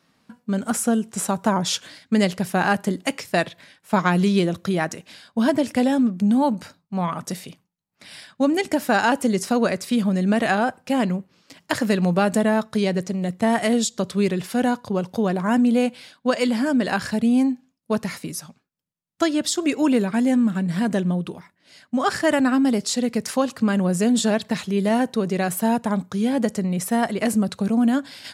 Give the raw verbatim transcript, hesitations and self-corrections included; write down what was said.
من أصل تسعة عشر من الكفاءات الأكثر فعالية للقيادة، وهذا الكلام بنوب معاطفي. ومن الكفاءات اللي تفوقت فيهم المرأة كانوا أخذ المبادرة، قيادة النتائج، تطوير الفرق والقوى العاملة، وإلهام الآخرين وتحفيزهم. طيب شو بيقول العلم عن هذا الموضوع؟ مؤخراً عملت شركة فولكمان وزنجر تحليلات ودراسات عن قيادة النساء لأزمة كورونا،